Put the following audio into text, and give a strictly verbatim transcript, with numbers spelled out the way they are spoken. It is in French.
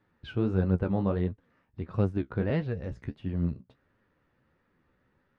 choses, notamment dans les, les crosses de collège. Est-ce que tu,